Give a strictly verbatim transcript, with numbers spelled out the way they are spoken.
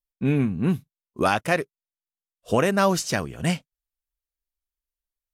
うんうん、わかる。惚れ直しちゃうよね。